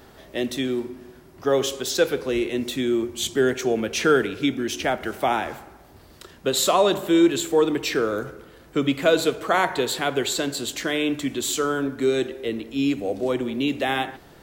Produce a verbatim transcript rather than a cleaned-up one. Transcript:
and to grow specifically into spiritual maturity, Hebrews chapter five. But solid food is for the mature, who because of practice have their senses trained to discern good and evil. Boy, do we need that